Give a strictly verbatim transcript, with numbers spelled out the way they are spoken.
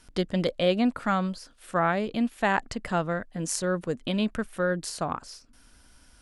Dip into egg and crumbs, fry in fat to cover, and serve with any preferred sauce.